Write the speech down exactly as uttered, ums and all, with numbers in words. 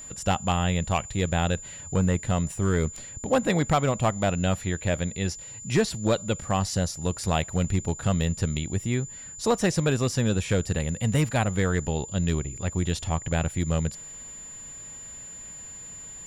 stop by and talk to you about it when they come through. But one thing we probably don't talk about enough here, Kevin, is just what the process looks like when people come in to meet with you. So let's say somebody's listening to the show today and, and they've got a variable annuity, like we just talked about a few moments